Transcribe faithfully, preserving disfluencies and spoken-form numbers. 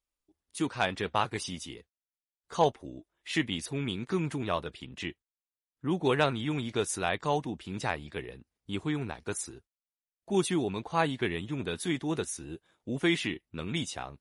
就看这八个细节。靠谱是比聪明更重要的品质。如果让你用一个词来高度评价一个人，你会用哪个词？过去我们夸一个人用的最多的词，无非是能力强、